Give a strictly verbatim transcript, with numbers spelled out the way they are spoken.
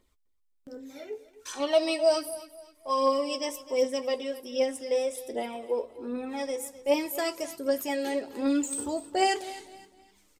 Hola amigos, hoy después de varios días les traigo una despensa que estuve haciendo en un súper